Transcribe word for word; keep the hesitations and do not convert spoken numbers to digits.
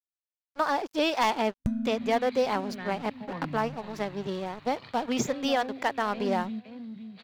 No, actually, I, I the, the other day I was like applying almost every day. Yeah, but but recently I want to cut down a bit. Yeah.